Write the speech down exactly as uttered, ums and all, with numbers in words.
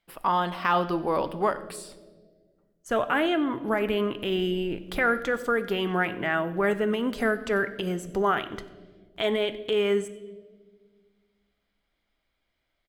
on how the world works. So I am writing a character for a game right now where the main character is blind, and it is